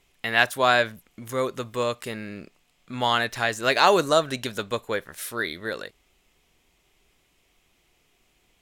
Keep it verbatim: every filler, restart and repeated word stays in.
And that's why I wrote the book and monetized it. Like, I would love to give the book away for free, really.